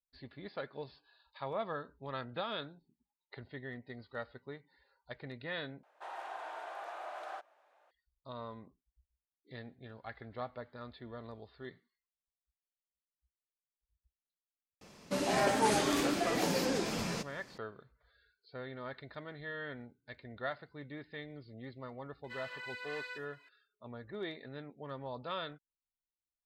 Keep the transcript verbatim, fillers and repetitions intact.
C P U cycles. However, when I'm done configuring things graphically, I can again um, and you know I can drop back down to run level three. My X server. So you know I can come in here and I can graphically do things and use my wonderful graphical tools here on my G U I, and then when I'm all done,